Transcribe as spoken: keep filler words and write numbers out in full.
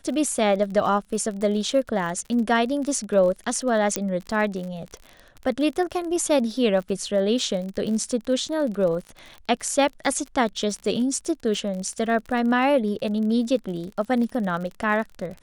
to be said of the office of the leisure class in guiding this growth as well as in retarding it. But little can be said here of its relation to institutional growth, except as it touches the institutions that are primarily and immediately of an economic character.